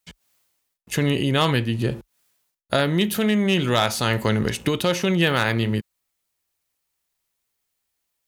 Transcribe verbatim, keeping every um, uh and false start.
چون اینامه دیگه. میتونی نیل رو اساین کنی بهش. دوتاشون یه معنی میده.